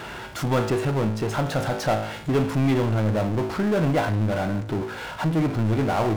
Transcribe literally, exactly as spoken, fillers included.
두 번째, 세 번째, 삼 차, 사 차 이런 북미 정상회담으로 풀려는 게 아닌가라는 또 한쪽의 분석이 나오고